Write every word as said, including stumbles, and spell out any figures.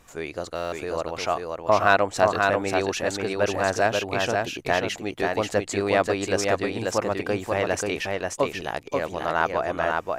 főigazgató főorvosa. A háromszázötven milliós eszközberuházás és a digitális műtő koncepciójába illeszkedő informatikai fejlesztés a világ élvonalába emelve.